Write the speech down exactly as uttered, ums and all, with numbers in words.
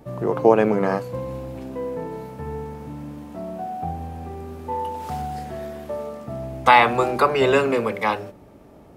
กูยกโทษให้มึงนะแต่มึงก็มีเรื่องหนึ่งเหมือนกัน